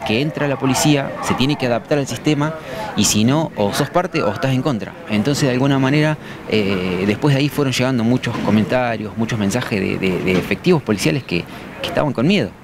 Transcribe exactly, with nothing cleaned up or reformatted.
que entra la policía, se tiene que adaptar al sistema y si no, o sos parte o estás en contra. Entonces de alguna manera, eh, después de ahí fueron llegando muchos comentarios, muchos mensajes de, de, de efectivos policiales que, que estaban con miedo.